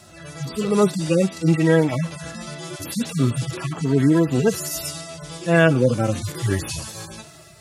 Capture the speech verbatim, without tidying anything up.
It's one of the most advanced engineering systems to tackle reviewers' lists. And what about a history?